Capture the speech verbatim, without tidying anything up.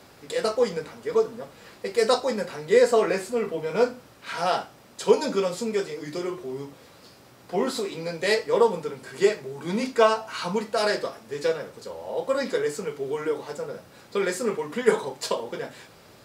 깨닫고 있는 단계거든요. 깨닫고 있는 단계에서 레슨을 보면은 아, 저는 그런 숨겨진 의도를 보, 볼 수 있는데 여러분들은 그게 모르니까 아무리 따라해도 안 되잖아요. 그죠? 그러니까 레슨을 보려고 하잖아요. 저 레슨을 볼 필요가 없죠. 그냥